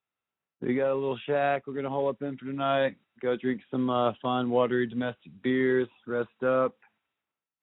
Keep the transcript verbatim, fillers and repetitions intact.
We got a little shack we're going to hole up in for tonight. Go drink some uh, fun, watery domestic beers, rest up.